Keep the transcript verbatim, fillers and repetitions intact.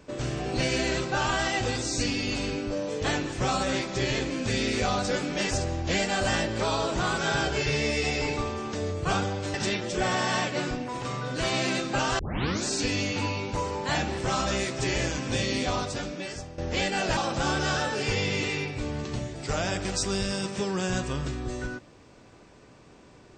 Live by the sea and frolicked in the autumn mist in a land called Honolulu. A magic dragon lived by the sea and frolicked in the autumn mist in a land called Honolulu. Dragons live forever